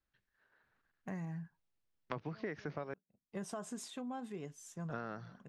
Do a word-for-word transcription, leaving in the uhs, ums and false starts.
É, Mas por que que você fala isso? eu só assisti uma vez. Eu não, Ah,